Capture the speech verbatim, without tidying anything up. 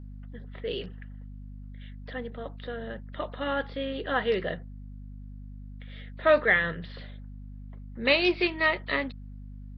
Let's see. Tiny Pop, uh, Pop Party. Oh, here we go. Programs. Amazing Night and